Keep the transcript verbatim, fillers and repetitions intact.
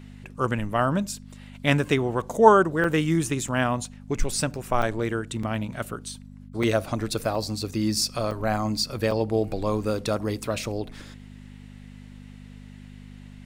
urban environments, and that they will record where they use these rounds, which will simplify later demining efforts. We have hundreds of thousands of these uh, rounds available below the D U D rate threshold.